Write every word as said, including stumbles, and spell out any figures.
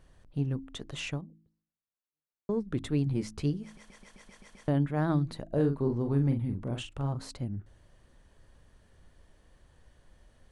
He looked at the shop, between his teeth, turned round to ogle the women who brushed past him.